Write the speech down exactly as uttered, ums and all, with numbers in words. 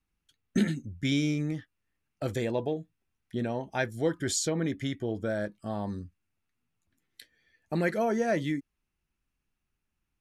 being available. You know, I've worked with so many people that um, I'm like, oh yeah, you